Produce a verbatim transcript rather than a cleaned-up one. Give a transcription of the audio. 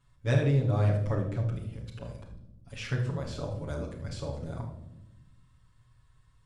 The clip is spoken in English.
Vanity and I have parted company, he explained. I shrink from myself when I look at myself now.